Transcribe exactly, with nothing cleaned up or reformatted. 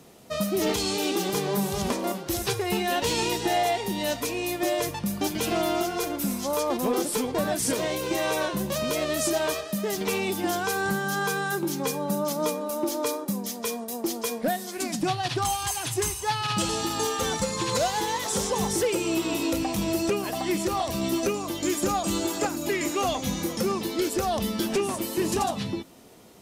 Que ella vive, ella vive con todo amor. Para ella piensa en mi amor. El grito de todas las chicas. Eso sí. Tú y yo, tú y yo, castigo. Tú y yo, tú y yo.